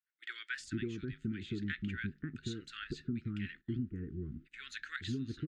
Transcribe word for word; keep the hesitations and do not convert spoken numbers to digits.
We do our best to make sure the information is accurate, but sometimes we can get it wrong. If you want to correct us on